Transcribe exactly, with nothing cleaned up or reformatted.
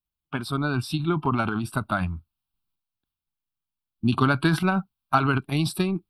Persona del siglo por la revista Time. Nikola Tesla, Albert Einstein